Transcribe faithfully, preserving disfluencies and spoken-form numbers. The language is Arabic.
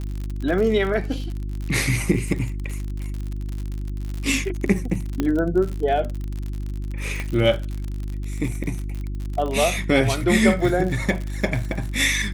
لامين يامال ليفاندوسكي يا عم. لا الله، وعندهم كام بولند